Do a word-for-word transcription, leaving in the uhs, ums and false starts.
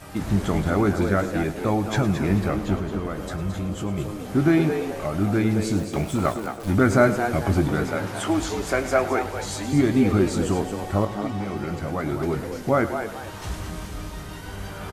总裁魏哲家也都趁演讲机会对外澄清说明。刘德音啊，刘德音是董事长。礼拜三啊，不是礼拜三，出席三三会十一月例会时说，台湾并没有人才外流的问题。外